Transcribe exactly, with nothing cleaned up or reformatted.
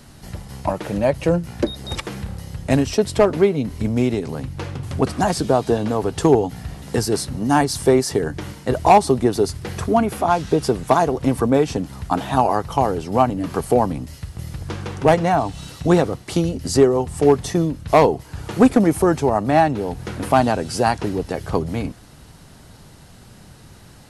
our connector, and it should start reading immediately. What's nice about the Innova tool is this nice face here. It also gives us twenty-five bits of vital information on how our car is running and performing. Right now, we have a P zero four two zero. We can refer to our manual and find out exactly what that code means.